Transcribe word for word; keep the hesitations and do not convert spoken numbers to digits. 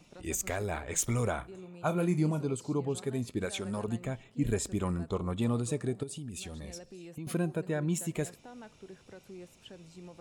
Escala, explora. Habla el idioma del oscuro bosque de inspiración nórdica y respira un entorno lleno de secretos y misiones. Enfréntate a místicas